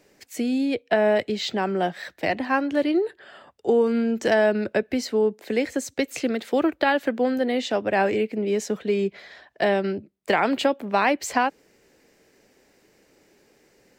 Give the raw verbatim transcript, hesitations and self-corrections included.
Sie äh, ist nämlich Pferdehändlerin und ähm, etwas, wo vielleicht ein bisschen mit Vorurteilen verbunden ist, aber auch irgendwie so ein bisschen ähm, Traumjob-Vibes hat.